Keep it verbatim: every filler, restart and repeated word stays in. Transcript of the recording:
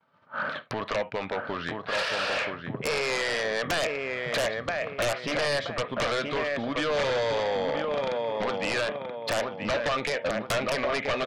Purtroppo è un po' così. Purtroppo è un po' così. E beh, cioè, beh alla fine, soprattutto avere il tuo studio, vuol dire, cioè, dopo anche, anche noi quando